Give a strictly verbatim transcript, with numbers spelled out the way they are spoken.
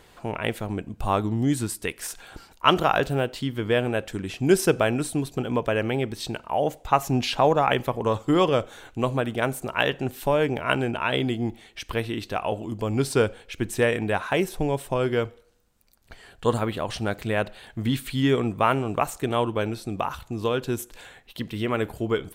Einfach mit ein paar Gemüsesticks. Andere Alternative wäre natürlich Nüsse. Bei Nüssen muss man immer bei der Menge ein bisschen aufpassen. Schau da einfach oder höre nochmal die ganzen alten Folgen an. In einigen spreche ich da auch über Nüsse, speziell in der Heißhungerfolge. Dort habe ich auch schon erklärt, wie viel und wann und was genau du bei Nüssen beachten solltest. Ich gebe dir hier mal eine grobe